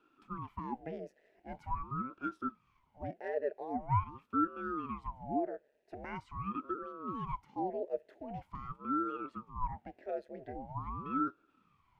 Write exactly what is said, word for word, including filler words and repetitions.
Prefab base and turn piston. We added already three milliliters of water to macerate it, but we need a total of twenty-five milliliters of water because we do one meal.